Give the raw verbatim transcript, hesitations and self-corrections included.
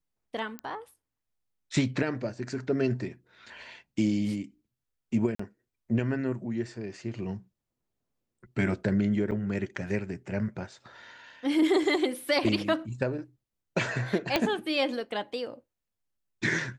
¿Trampas? Sí, trampas, exactamente. Y, y bueno, no me enorgullece decirlo, pero también yo era un mercader de trampas. ¿En Y, serio? y ¿sabes? Eso sí es lucrativo.